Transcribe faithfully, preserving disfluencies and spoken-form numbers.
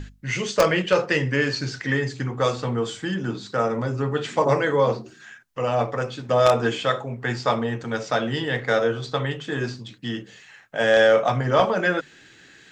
justamente atender esses clientes, que no caso são meus filhos, cara, mas eu vou te falar um negócio, para te dar, deixar com um pensamento nessa linha, cara, é justamente esse, de que é, a melhor maneira